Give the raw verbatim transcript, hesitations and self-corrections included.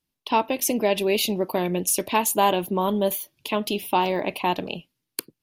Topics and graduation requirements surpass that of Monmouth County Fire Academy.